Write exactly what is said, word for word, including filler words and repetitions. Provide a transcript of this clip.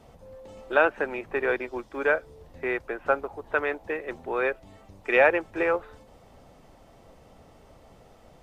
lanza el Ministerio de Agricultura eh, pensando justamente en poder crear empleos